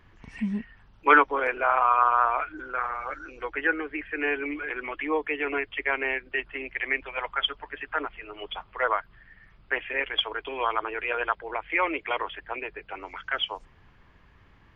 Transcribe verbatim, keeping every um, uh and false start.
Uh-huh. Bueno, pues la, la, lo que ellos nos dicen, el, el motivo que ellos nos explican es de este incremento de los casos es porque se están haciendo muchas pruebas P C R, sobre todo a la mayoría de la población, y claro, se están detectando más casos.